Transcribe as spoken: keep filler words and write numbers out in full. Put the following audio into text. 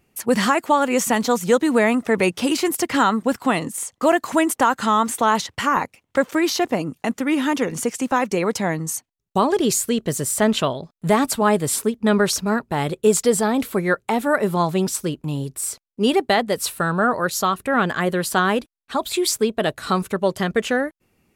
With high-quality essentials you'll be wearing for vacations to come with Quince. Go to quince.com slash pack for free shipping and three sixty-five day returns. Quality sleep is essential. That's why the Sleep Number Smart Bed is designed for your ever-evolving sleep needs. Need a bed that's firmer or softer on either side? Helps you sleep at a comfortable temperature?